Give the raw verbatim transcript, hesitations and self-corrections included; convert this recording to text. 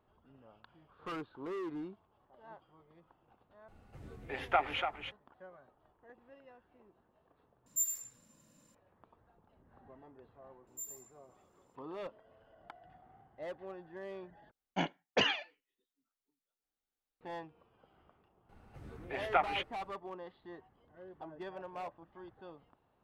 No. First lady. It's stop and shop and shop. First video shoot. But remember this hard work when it pays off. Pull up. App on a dream. ten. Everybody top up on that shit. I'm giving them out for free too.